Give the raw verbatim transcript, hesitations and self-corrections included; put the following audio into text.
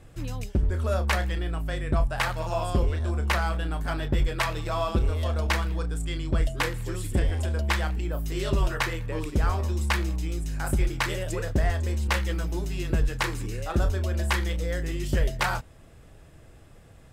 The club cracking and I'm faded off the alcohol. Scoping through the crowd and I'm kinda digging all of y'all. Looking for the one with the skinny waist lift juicy. Take her to the V I P to feel on her big booty. I don't do skinny jeans, I skinny dip. With a bad bitch making a movie in a jacuzzi. I love it when it's in the air, then you shake pop.